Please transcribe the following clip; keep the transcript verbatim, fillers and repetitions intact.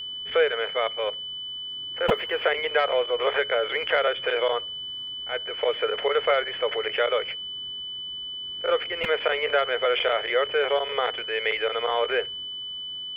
سایر محورها ترافیک سنگین در آزادراه قزوین کرج تهران حد فاصله پل فردیس تا پل کلاک. ترافیک نیمه سنگین در محور شهریار تهران محدوده میدان معاده.